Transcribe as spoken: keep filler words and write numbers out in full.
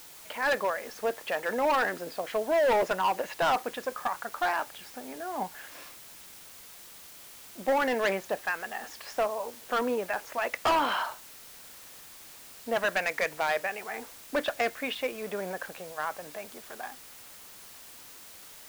categories with gender norms and social roles and all this stuff, which is a crock of crap, just so you know. Born and raised a feminist, so for me that's like, oh, never been a good vibe anyway. Which I appreciate you doing the cooking, Robin. Thank you for that.